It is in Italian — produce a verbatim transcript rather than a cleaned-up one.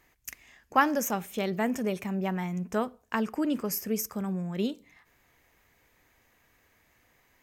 Quando soffia il vento del cambiamento, alcuni costruiscono muri,